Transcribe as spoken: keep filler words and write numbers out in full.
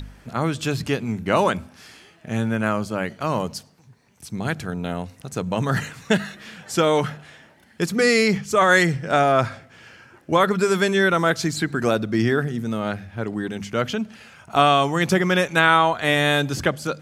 I was just getting going. And then I was like, oh, it's it's my turn now. That's a bummer. So it's me. Sorry. Uh, welcome to the Vineyard. I'm actually super glad to be here, even though I had a weird introduction. Uh, we're going to take a minute now and discuss,